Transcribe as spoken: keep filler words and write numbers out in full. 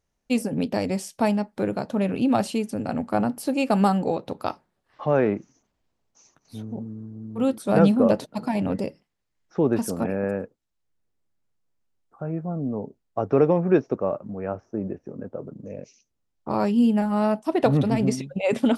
シーズンみたいです。パイナップルが取れる。今シーズンなのかな。次がマンゴーとか。はい。うーそう。フん。ルーツは日本だなんか、と高いのでそうですよ助かります。ね。台湾の、あ、ドラゴンフルーツとかも安いですよね、多分ね。ああ、いいなー。食べたことないんですよね。